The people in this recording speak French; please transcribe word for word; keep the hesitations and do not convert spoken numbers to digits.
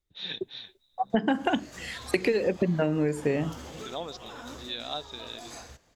C'est que up and down, ouais, c'est. C'est marrant parce qu'on dit, ah, c'est